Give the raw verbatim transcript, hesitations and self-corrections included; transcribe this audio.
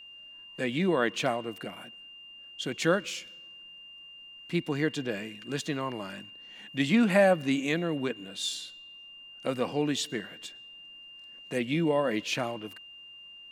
that you are a child of God. So church, people here today, listening online, do you have the inner witness of the Holy Spirit that you are a child of God?